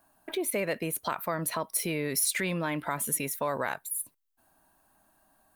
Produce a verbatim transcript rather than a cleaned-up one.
Would you say that these platforms help to streamline processes for reps?